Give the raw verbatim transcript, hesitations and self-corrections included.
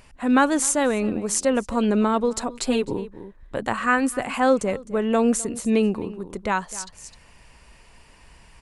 Her mother's sewing was still upon the marble-top table, but the hands that held it were long since mingled with the dust.